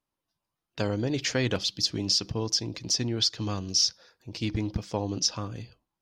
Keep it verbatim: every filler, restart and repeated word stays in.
There are many trade-offs between supporting continuous commands and keeping performance high.